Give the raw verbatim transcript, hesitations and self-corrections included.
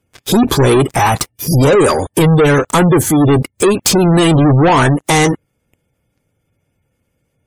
He played at Yale in their undefeated eighteen ninety-one and